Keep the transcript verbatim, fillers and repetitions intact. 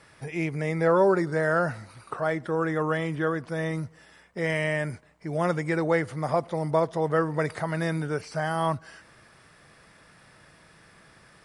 evening. They're already there. Christ already arranged everything, and he wanted to get away from the hustle and bustle of everybody coming into this town.